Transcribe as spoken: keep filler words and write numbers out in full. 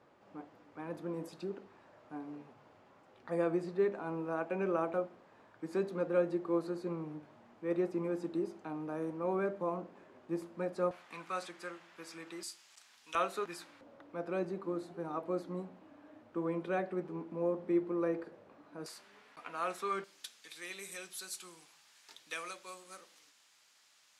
Management Institute, and I have visited and attended a lot of research methodology courses in various universities, and I nowhere found this much of infrastructure facilities. And also this methodology course offers me to interact with more people like us, and also it, it really helps us to develop our